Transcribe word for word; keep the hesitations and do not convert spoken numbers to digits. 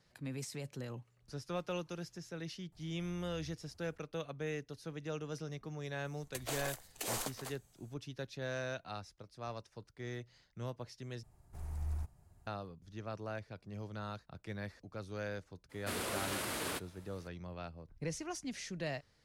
mi vysvětlil. Cestovatel od turisty se liší tím, že cestuje proto, aby to, co viděl, dovezl někomu jinému, takže musí sedět u počítače a zpracovávat fotky, no a pak s tím jezdí a v divadlech a knihovnách a kinech ukazuje fotky a vypráví, co se dozvěděl zajímavého. Kde jsi vlastně všude